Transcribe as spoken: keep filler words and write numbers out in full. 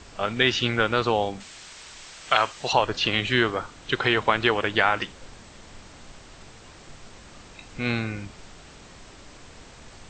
呃内心的那种啊、呃、不好的情绪吧，就可以缓解我的压力。嗯。